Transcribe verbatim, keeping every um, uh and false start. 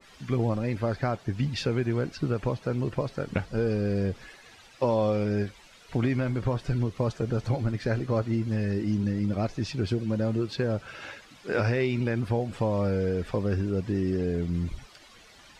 whistlebloweren rent faktisk har et bevis, så vil det jo altid være påstand mod påstand. Ja. Øh, og problemet er med påstand mod påstand, der står man ikke særlig godt i en, i en, i en retslig situation. Man er jo nødt til at, at have en eller anden form for, for hvad hedder det... Øh,